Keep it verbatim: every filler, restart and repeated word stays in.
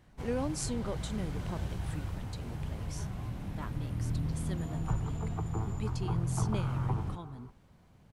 Laurent soon got to know the public frequenting the place. That mixed and dissimilar public, with pity and sneer in common.